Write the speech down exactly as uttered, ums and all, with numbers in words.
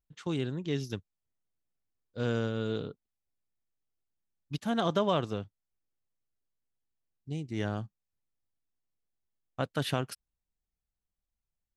çoğu yerini gezdim. Ee, Bir tane ada vardı. Neydi ya? Hatta şarkı